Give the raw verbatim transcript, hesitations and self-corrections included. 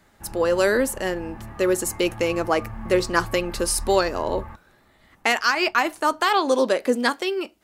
spoilers, and there was this big thing of like there's nothing to spoil, and I I felt that a little bit because nothing